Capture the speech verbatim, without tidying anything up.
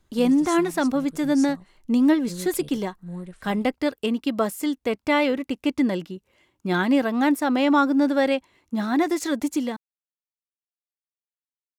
എന്താണ് സംഭവിച്ചതെന്ന് നിങ്ങൾ വിശ്വസിക്കില്ല! കണ്ടക്ടർ എനിക്ക് ബസിൽ തെറ്റായ ഒരു ടിക്കറ്റ് നൽകി, ഞാൻ ഇറങ്ങാൻ സമയമാകുന്നത് വരെ ഞാൻ അത് ശ്രദ്ധിച്ചില്ല.